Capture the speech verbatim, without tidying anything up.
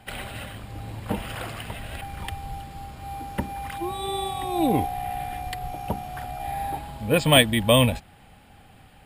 Ooh. This might be bonus.